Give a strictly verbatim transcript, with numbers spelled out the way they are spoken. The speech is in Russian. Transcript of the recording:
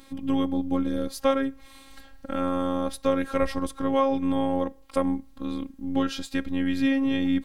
другой был более старый. Старый хорошо раскрывал, но там в большей степени везение и